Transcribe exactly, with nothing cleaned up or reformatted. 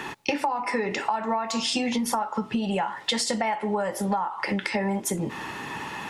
If I could, I'd write a huge encyclopedia just about the words luck and coincidence.